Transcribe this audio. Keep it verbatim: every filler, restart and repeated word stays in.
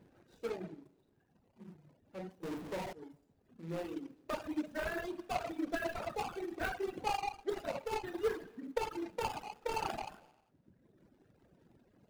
stones pencil bottles name. Fucking Granny, fucking Becca, fucking fucking fuck, you're the fucking you, you fucking fuck, fuck!